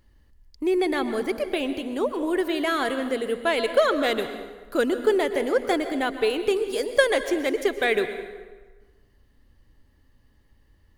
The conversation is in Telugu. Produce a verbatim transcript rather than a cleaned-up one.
నిన్న నా మొదటి పెయింటింగ్ను మూడు వేల ఆరు వందల రూపాయలకు అమ్మాను. కొనుక్కున్నతను తనకు నా పెయింటింగ్ ఎంతో నచ్చిందని చెప్పాడు.